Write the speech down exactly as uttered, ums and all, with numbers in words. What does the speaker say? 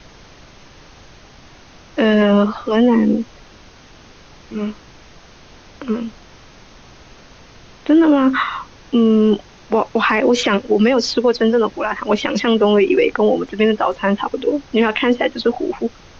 呃，河南，嗯嗯，真的吗？嗯，我我还我想我没有吃过真正的胡辣汤，我想象中的以为跟我们这边的早餐差不多，因为它看起来就是糊糊。